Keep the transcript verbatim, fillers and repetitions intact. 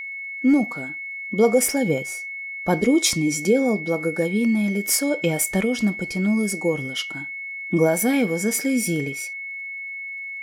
Ну-ка, благословясь. Подручный сделал благоговейное лицо и осторожно потянул из горлышка. Глаза его заслезились.